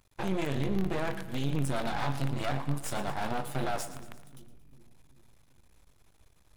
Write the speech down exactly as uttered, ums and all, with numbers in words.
Wladimir Lindenberg wegen seiner adligen Herkunft seine Heimat verlassen.